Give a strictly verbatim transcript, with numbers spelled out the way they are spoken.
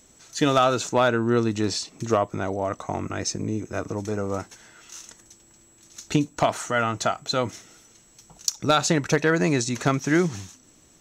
It's going to allow this fly to really just drop in that water column nice and neat with that little bit of a pink puff right on top. So last thing to protect everything is you come through,